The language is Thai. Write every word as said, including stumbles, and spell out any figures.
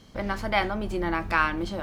เป็นนักแสดงต้องมีจินตนาการไม่ใช่หรอ